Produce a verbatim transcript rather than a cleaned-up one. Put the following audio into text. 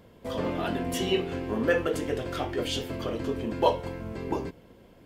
Come on, the team, remember to get a copy of Chef Ricardo Cooking book.